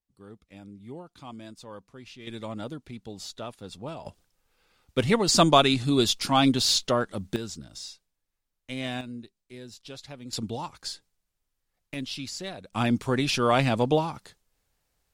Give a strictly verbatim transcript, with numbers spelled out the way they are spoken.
group, and your comments are appreciated on other people's stuff as well. But here was somebody who is trying to start a business and is just having some blocks. And she said, I'm pretty sure I have a block.